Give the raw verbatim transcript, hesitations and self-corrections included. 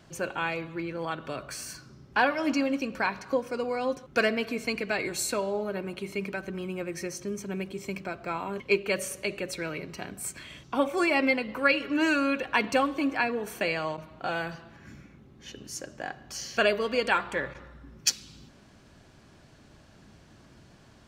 is that I read a lot of books. I don't really do anything practical for the world, but I make you think about your soul, and I make you think about the meaning of existence, and I make you think about God. It gets, it gets really intense. Hopefully I'm in a great mood. I don't think I will fail. Uh, shouldn't have said that. But I will be a doctor.